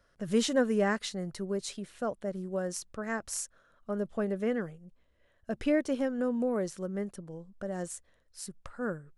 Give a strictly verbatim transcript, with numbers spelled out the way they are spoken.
The vision of the action into which he felt that he was, perhaps, on the point of entering, appeared to him no more as lamentable, but as superb.